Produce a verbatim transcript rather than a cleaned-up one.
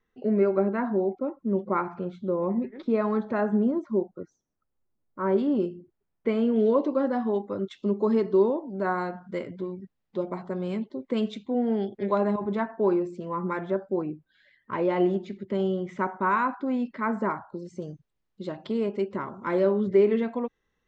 o meu guarda-roupa no quarto que a gente dorme, Uhum. que é onde tá as minhas roupas. Aí tem um outro guarda-roupa, tipo, no corredor da, de- do, do apartamento, tem tipo um, um Uhum. guarda-roupa de apoio, assim, um armário de apoio. Aí ali, tipo, tem sapato e casacos, assim, jaqueta e tal. Aí os dele eu já coloquei.